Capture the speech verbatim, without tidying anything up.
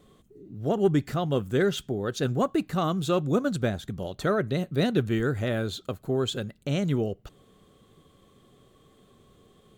what will become of their sports and what becomes of women's basketball. Tara Vanderveer has, of course, an annual